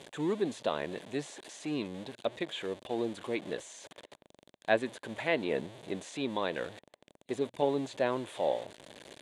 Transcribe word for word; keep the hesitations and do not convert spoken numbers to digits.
To Rubinstein, this seemed a picture of Poland's greatness, as its companion, in C minor, is of Poland's downfall.